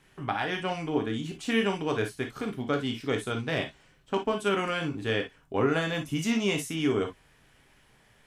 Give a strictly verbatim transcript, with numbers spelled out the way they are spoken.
말 정도, 이제 이십칠 일 정도가 됐을 때 큰 두 가지 이슈가 있었는데, 첫 번째로는 이제 원래는 디즈니의 씨이오였고